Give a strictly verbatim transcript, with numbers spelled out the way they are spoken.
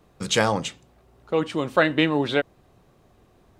The challenge. Coach, when Frank Beamer was there,